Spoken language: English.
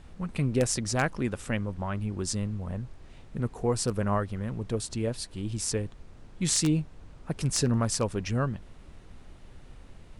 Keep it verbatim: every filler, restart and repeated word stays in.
One can guess exactly the frame of mind he was in when, in the course of an argument with Dostoevsky, he said, "You see, I consider myself a German."